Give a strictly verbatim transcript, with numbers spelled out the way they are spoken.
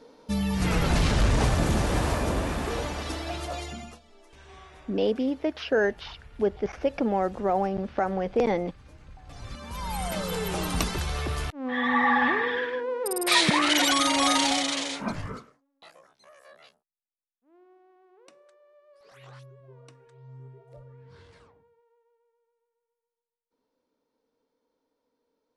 Maybe the church with the sycamore growing from within.